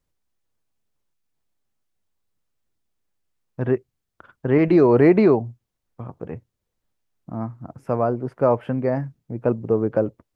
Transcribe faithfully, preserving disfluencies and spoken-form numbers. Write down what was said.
रे, radio radio. बाप रे। हाँ हाँ, सवाल तो उसका ऑप्शन क्या है, विकल्प दो विकल्प।